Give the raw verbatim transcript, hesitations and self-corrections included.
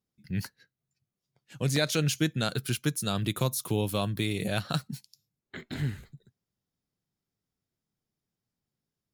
Und sie hat schon einen Spitna- Spitznamen, die Kotzkurve am B R.